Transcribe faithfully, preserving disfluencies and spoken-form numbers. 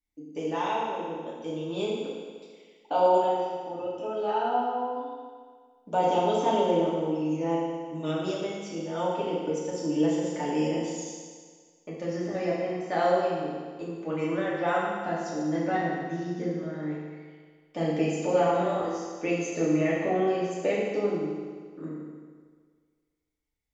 del agua y el mantenimiento. Ahora, si por otro lado, vayamos a lo de la movilidad. Mami ha mencionado que le cuesta subir las escaleras. Entonces había pensado en, en poner unas rampas o unas barandillas, mae. Tal vez podamos brainstormear con un experto y mm,